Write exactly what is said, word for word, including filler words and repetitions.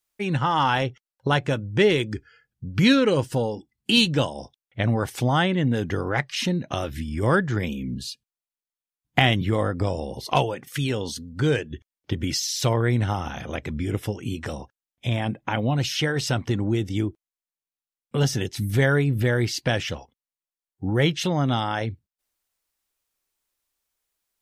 high like a big, beautiful eagle, and we're flying in the direction of your dreams and your goals. Oh, it feels good to be soaring high like a beautiful eagle. And I want to share something with you. Listen, it's very, very special. Rachel and I